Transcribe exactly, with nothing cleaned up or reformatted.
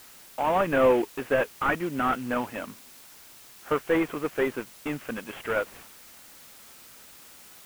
All I know is that I do not know him. Her face was a face of infinite distress.